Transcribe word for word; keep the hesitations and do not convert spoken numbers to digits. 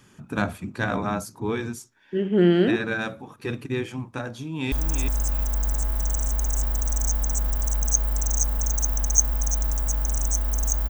traficar lá as coisas, Uhum. era porque ele queria juntar dinheiro.